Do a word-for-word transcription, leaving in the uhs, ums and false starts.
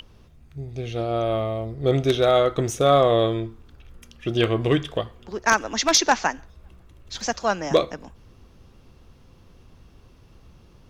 Déjà, même déjà comme ça, euh, je veux dire brut quoi. Brut. Ah, moi, moi je suis pas fan. Je trouve ça trop amer. Bah, mais bon.